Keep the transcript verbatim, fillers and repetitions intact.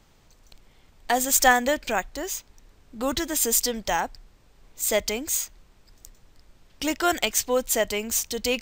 As a standard practice, go to the System tab, Settings. Click on Export Settings to take